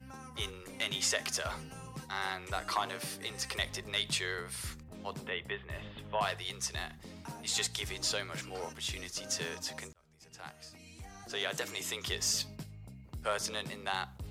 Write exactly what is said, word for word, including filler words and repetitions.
in any sector, and that kind of interconnected nature of modern day business via the internet is just giving so much more opportunity to, to conduct these attacks. So yeah, I definitely think it's pertinent in that